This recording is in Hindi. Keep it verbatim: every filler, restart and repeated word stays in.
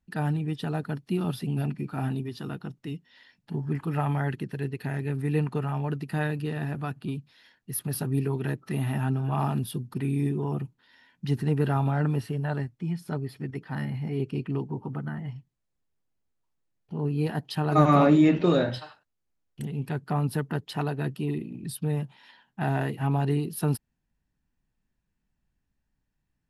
कहानी भी चला करती है और सिंघन की कहानी भी चला करती है। तो बिल्कुल रामायण की तरह दिखाया गया। विलेन को रावण दिखाया गया है, बाकी इसमें सभी लोग रहते हैं, हनुमान, सुग्रीव और जितनी भी रामायण में सेना रहती है सब इसमें दिखाए हैं, एक एक लोगों को बनाए हैं। तो ये अच्छा लगा हाँ ये तो है। इनका कॉन्सेप्ट अच्छा लगा कि इसमें आ, हमारी संस्कृति